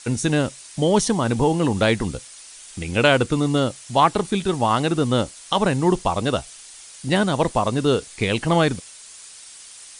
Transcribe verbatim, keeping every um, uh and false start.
ഫ്രണ്ട്സിന് മോശം അനുഭവങ്ങൾ ഉണ്ടായിട്ടുണ്ട്. നിങ്ങളുടെ അടുത്ത് നിന്ന് വാട്ടർ ഫിൽറ്റർ വാങ്ങരുതെന്ന് അവർ എന്നോട് പറഞ്ഞതാ. ഞാൻ അവർ പറഞ്ഞത് കേൾക്കണമായിരുന്നു.